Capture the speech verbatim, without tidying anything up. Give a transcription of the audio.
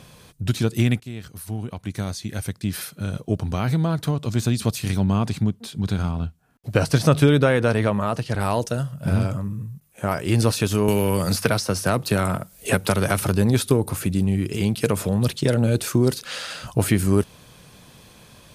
Doet je dat ene keer voor je applicatie effectief uh, openbaar gemaakt wordt? Of is dat iets wat je regelmatig moet, moet herhalen? Het beste is natuurlijk dat je dat regelmatig herhaalt. Hè. Ja. Um, ja, eens als je zo een stresstest hebt, ja, je hebt daar de effort in gestoken. Of je die nu één keer of honderd keer uitvoert, of je voert